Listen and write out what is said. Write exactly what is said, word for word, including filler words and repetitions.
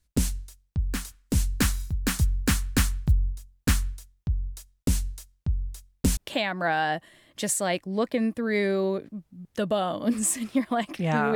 camera just like looking through the bones, and you're like, yeah.